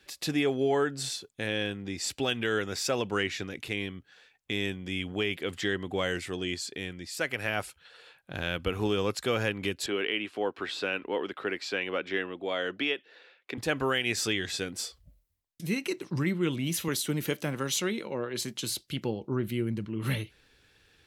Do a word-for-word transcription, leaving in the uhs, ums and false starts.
to the awards and the splendor and the celebration that came in the wake of Jerry Maguire's release in the second half. Uh, but Julio, let's go ahead and get to it. eighty-four percent. What were the critics saying about Jerry Maguire, be it contemporaneously or since? Did it get re-released for its twenty-fifth anniversary, or is it just people reviewing the Blu-ray?